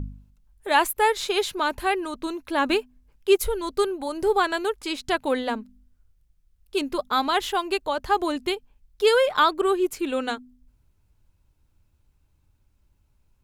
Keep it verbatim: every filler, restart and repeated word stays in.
রাস্তার শেষ মাথার নতুন ক্লাবে কিছু নতুন বন্ধু বানানোর চেষ্টা করলাম, কিন্তু আমার সঙ্গে কথা বলতে কেউই আগ্রহী ছিল না।